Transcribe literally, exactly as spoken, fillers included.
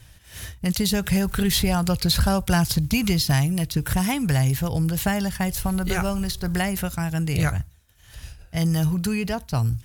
En het is ook heel cruciaal dat de schuilplaatsen die er zijn natuurlijk geheim blijven om de veiligheid van de bewoners ja. te blijven garanderen. Ja. En uh, hoe doe je dat dan?